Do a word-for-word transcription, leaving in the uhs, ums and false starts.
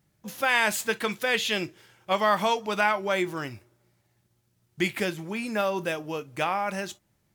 fast the confession of our hope without wavering, because we know that what God has